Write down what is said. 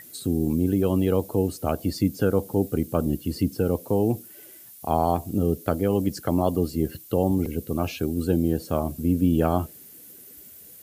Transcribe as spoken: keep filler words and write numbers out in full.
sú milióny rokov, státisíce rokov, prípadne tisíce rokov. A tá geologická mladosť je v tom, že to naše územie sa vyvíja